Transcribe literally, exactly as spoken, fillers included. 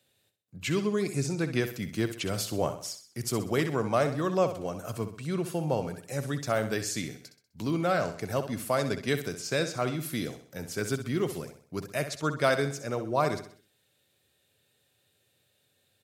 Jewelry isn't a gift you give just once. It's a way to remind your loved one of a beautiful moment every time they see it. Blue Nile can help you find the gift that says how you feel and says it beautifully with expert guidance and a wide